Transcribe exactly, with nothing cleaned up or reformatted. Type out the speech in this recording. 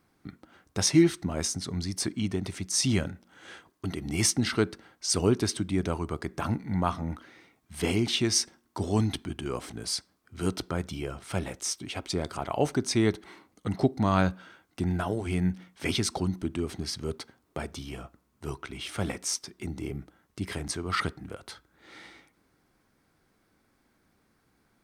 Das hilft meistens, um sie zu identifizieren. Und im nächsten Schritt solltest du dir darüber Gedanken machen, welches Grundbedürfnis wird bei dir verletzt. Ich habe sie ja gerade aufgezählt und guck mal genau hin, welches Grundbedürfnis wird bei dir wirklich verletzt, indem die Grenze überschritten wird.